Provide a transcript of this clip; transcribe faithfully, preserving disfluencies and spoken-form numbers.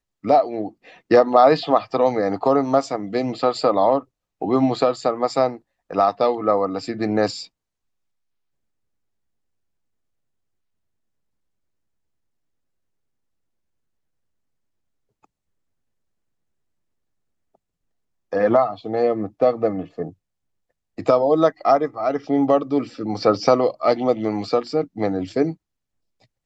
لا و... يعني معلش مع احترامي، يعني قارن مثلا بين مسلسل العار وبين مسلسل مثلا العتاولة ولا سيد الناس. آه لا، عشان هي متاخدة من الفيلم. طب اقول لك، عارف عارف مين برضو في مسلسله اجمد من المسلسل من الفيلم؟